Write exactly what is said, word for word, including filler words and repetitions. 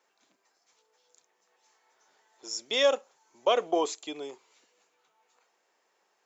сбер барбоскины